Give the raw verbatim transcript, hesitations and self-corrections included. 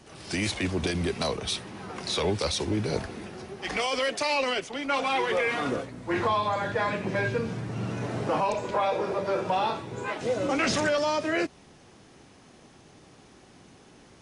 These people didn't get noticed, so that's what we did. Ignore their intolerance. We know why we're here. We call on our county commission to halt the process of this mob. And there's a real author.